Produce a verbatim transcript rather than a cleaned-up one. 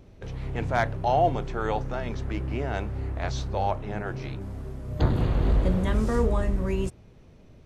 In fact, all material things begin as thought energy. The number one reason